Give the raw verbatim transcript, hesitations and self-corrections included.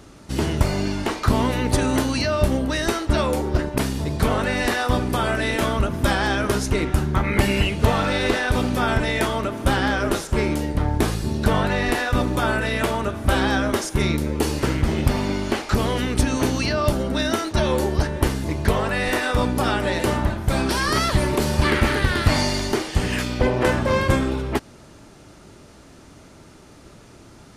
Come to your window. They're gonna have a party on a fire escape. I mean, they're gonna have a party on a fire escape. Gonna have a party on a fire escape. Come to your window. They're gonna have a party.